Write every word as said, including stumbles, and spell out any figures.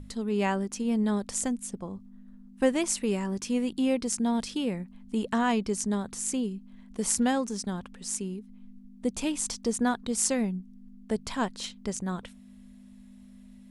reality and not sensible. For this reality the ear does not hear, the eye does not see, the smell does not perceive, the taste does not discern, the touch does not